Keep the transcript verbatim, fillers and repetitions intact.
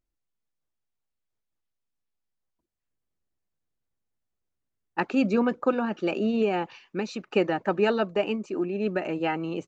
اكيد يومك كله هتلاقيه ماشي بكده. طب يلا ابدأ انتي، قولي لي بقى يعني